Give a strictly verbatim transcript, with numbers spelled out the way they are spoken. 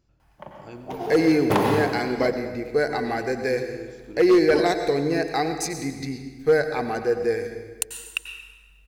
eye wonye angbadidi ƒe amadede eye ɣe la tɔ nye aŋutididi ƒe amadede